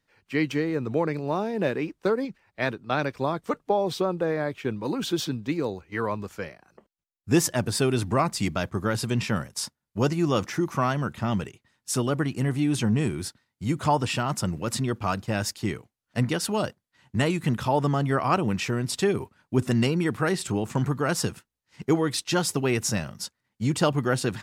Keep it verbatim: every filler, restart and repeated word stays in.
J J in the morning line at eight thirty, and at nine o'clock, Football Sunday action, Malusis and Deal here on The Fan. This episode is brought to you by Progressive Insurance. Whether you love true crime or comedy, celebrity interviews or news, you call the shots on what's in your podcast queue. And guess what? Now you can call them on your auto insurance too with the Name Your Price tool from Progressive. It works just the way it sounds. You tell Progressive